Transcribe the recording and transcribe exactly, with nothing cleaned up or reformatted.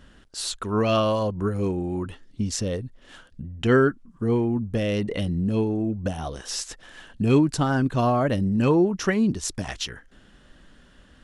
"Scrub road," he said. "Dirt road bed and no ballast. No time card and no train dispatcher."